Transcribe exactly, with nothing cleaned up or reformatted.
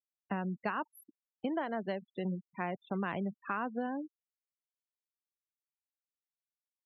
Ähm, gab es in deiner Selbstständigkeit schon mal eine Phase,